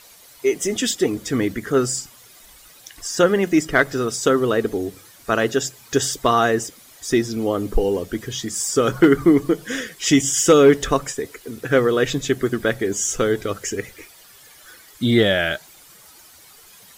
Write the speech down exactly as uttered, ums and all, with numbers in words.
it's interesting to me because so many of these characters are so relatable, but I just despise season one Paula because she's so she's so toxic. Her relationship with Rebecca is so toxic. Yeah.